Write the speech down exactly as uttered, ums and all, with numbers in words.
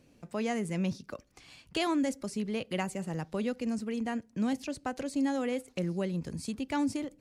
Apoya desde México. ¿Qué onda es posible gracias al apoyo que nos brindan nuestros patrocinadores, el Wellington City Council